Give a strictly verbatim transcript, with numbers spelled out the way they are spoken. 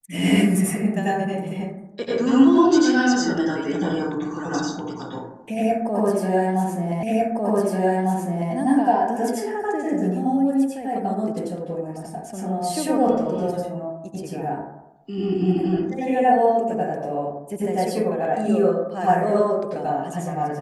全然ダメで。え、文法って違いますよね。だってイタリア語とフランス語とかと。結構違いますね。結構違いますね。なんか、どちらかというと日本語に近いかもってちょっと思いました。その主語と動詞の位置が。うんうんうん。イタリア語とかだと、絶対主語からイオ、パロとか始まる。